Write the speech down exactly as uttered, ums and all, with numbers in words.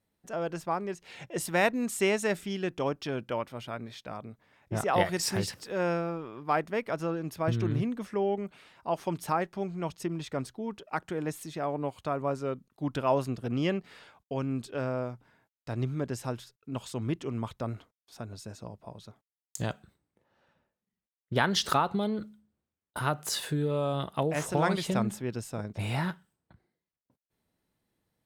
Aber das waren jetzt, es werden sehr, sehr viele Deutsche dort wahrscheinlich starten. Ist ja, ja auch ja, jetzt nicht halt äh, weit weg, also in zwei mhm. Stunden hingeflogen. Auch vom Zeitpunkt noch ziemlich ganz gut. Aktuell lässt sich ja auch noch teilweise gut draußen trainieren. Und äh, dann nimmt man das halt noch so mit und macht dann seine Saisonpause. Ja. Jan Stratmann hat für Aufhorchen... Erste Langdistanz wird es sein. Ja.